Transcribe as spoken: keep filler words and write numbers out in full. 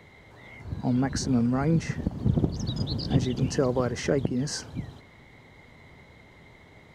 on maximum range, as you can tell by the shakiness.